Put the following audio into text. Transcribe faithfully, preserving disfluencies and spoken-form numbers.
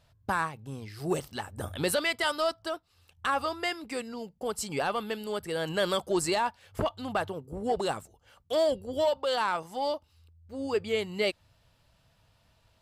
pas gen jouet là-dedans. Mes amis internautes, avant même que nous continuions, avant même nous entrer dans nan cause a, faut que nous battons gros bravo. Un gros bravo pour eh bien nèg